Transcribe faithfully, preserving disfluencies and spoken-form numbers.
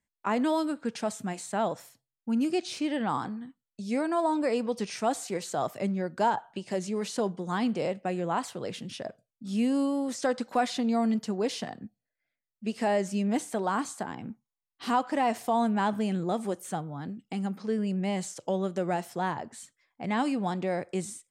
I no longer could trust myself. When you get cheated on, you're no longer able to trust yourself and your gut because you were so blinded by your last relationship. You start to question your own intuition because you missed the last time. How could I have fallen madly in love with someone and completely missed all of the red flags? And now you wonder, is